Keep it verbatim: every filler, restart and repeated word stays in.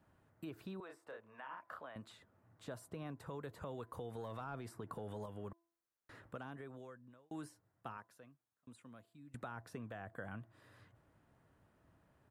if he was to not clinch, just stand toe-to-toe with Kovalev, obviously Kovalev would win. But Andre Ward knows boxing, comes from a huge boxing background.